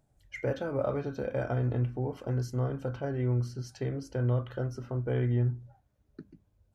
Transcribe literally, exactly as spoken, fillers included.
Später bearbeitete er einen Entwurf eines neuen Verteidigungssystems der Nordgrenze von Belgien.